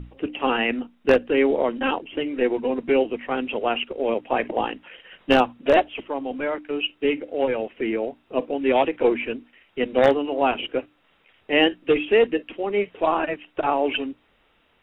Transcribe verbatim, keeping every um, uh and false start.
the time that they were announcing they were going to build the Trans-Alaska Oil Pipeline. Now, that's from America's big oil field up on the Arctic Ocean in northern Alaska. And they said that twenty-five thousand